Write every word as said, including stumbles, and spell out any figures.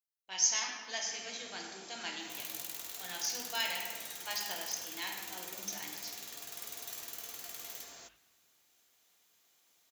Passà la seva joventut a Melilla, on el seu pare va estar destinat alguns anys.